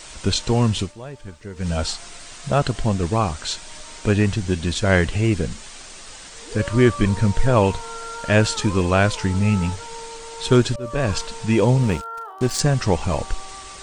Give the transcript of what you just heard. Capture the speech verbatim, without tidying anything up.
The storms of life have driven us, not upon the rocks, but into the desired haven, that we have been compelled, as to the last remaining, so to the best, the only, the central help,